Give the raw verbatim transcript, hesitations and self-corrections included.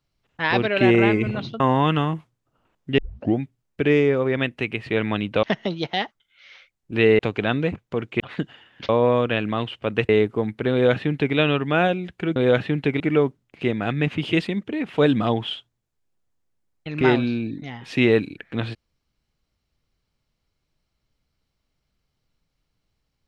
Ah, pero la RAM Porque, no son. no, no. Yo compré, obviamente, que sea el monitor Ya. de estos grandes, porque ahora el mousepad de este, compré así un teclado normal, creo que así un teclado que lo que más me fijé siempre fue el mouse. El Que mouse. el, Ya. sí, el, no sé